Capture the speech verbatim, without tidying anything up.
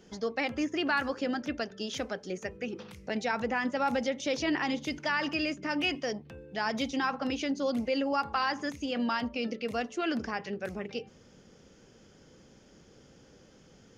दोपहर तीसरी बार मुख्यमंत्री पद की शपथ ले सकते हैं। पंजाब विधानसभा बजट सेशन अनिश्चितकाल के लिए स्थगित। राज्य चुनाव कमीशन शोध बिल हुआ पास। सीएम मान केंद्र के वर्चुअल उद्घाटन पर भड़के।